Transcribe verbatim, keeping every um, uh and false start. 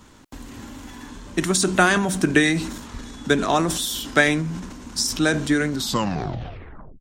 It was the time of the day when all of Spain slept during the summer.